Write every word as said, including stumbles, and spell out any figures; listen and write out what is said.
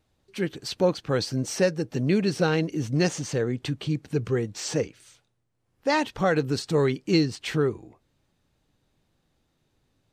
district spokesperson said that the new design is necessary to keep the bridge safe. That part of the story is true.